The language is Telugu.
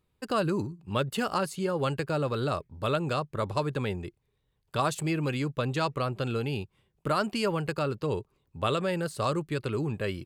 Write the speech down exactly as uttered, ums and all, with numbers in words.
వంటకాలు మధ్య ఆసియా వంటకాల వల్ల బలంగా ప్రభావితమైంది, కాశ్మీర్ మరియు పంజాబ్ ప్రాంతంలోని ప్రాంతీయ వంటకాలతో బలమైన సారూప్యతలు ఉంటాయి.